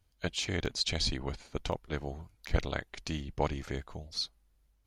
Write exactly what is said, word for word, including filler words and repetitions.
It shared its chassis with the top-level Cadillac D body vehicles.